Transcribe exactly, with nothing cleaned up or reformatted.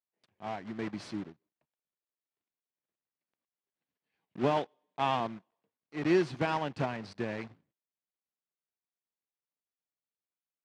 All right, you may be seated. Well, um, it is Valentine's Day.